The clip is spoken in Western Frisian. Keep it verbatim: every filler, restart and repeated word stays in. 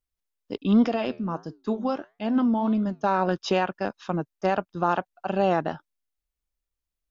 De yngreep moat de toer en de monumentale tsjerke fan it terpdoarp rêde.